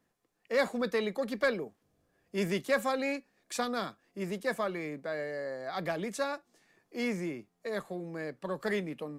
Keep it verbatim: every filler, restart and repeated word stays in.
Έχουμε τελικό κυπέλου. Η δικέφαλη ξανά. Η δικέφαλη ε, αγκαλίτσα. Ήδη έχουμε προκρίνει τον